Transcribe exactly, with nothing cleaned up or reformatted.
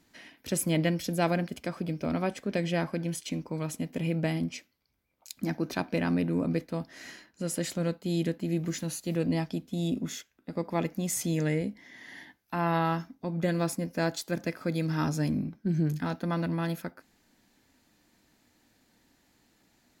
Přesně den před závodem teďka chodím toho novačku, takže já chodím s činkou vlastně trhy bench, nějakou třeba pyramidu, aby to zase šlo do té do té výbušnosti, do nějaký té už jako kvalitní síly. A obden vlastně ta čtvrtek chodím házení. Mm-hmm. Ale to má normálně fakt